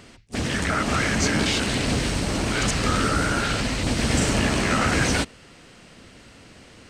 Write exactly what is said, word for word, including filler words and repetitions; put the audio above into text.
Got my attention. Let's burn.